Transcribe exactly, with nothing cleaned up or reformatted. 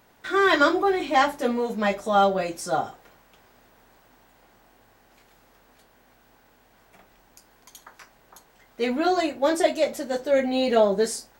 Time, I'm going to have to move my claw weights up. They really, once I get to the third needle, this